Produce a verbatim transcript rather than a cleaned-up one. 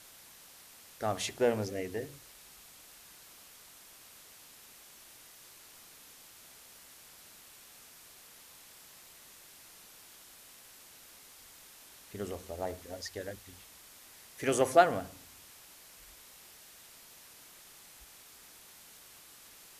Tamam, şıklarımız neydi? Filozoflar, hayır, askerler. Filozoflar mı?